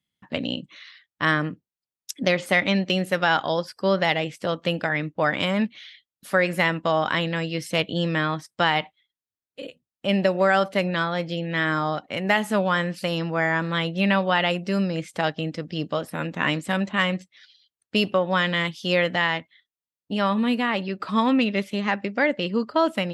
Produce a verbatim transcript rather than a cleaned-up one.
happening. Um, there's certain things about old school that I still think are important. For example, I know you said emails, but in the world of technology now, and that's the one thing where I'm like, you know what, I do miss talking to people sometimes. Sometimes people want to hear that, you know, oh my God, you call me to say happy birthday. Who calls anyone?